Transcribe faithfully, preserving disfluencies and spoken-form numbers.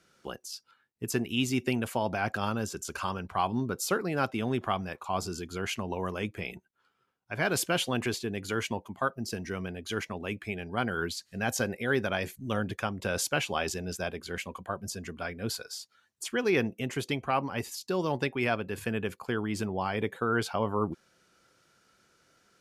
blitz. It's an easy thing to fall back on as it's a common problem, but certainly not the only problem that causes exertional lower leg pain. I've had a special interest in exertional compartment syndrome and exertional leg pain in runners, and that's an area that I've learned to come to specialize in, is that exertional compartment syndrome diagnosis. It's really an interesting problem. I still don't think we have a definitive clear reason why it occurs. However,